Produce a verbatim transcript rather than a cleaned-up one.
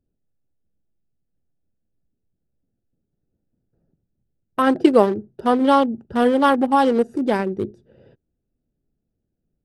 Antigon, tanrılar tanrılar bu hale nasıl geldik?